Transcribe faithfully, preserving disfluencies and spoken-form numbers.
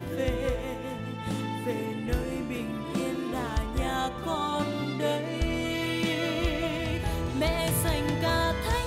về về nơi bình yên là nhà con đây. Mẹ dành cả thanh